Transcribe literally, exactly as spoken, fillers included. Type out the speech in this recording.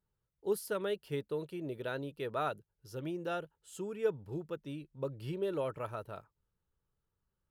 उस समय खेतों की निगरानी के बाद, ज़मींदार सूर्य भूपति बग्घी में लौट रहा था.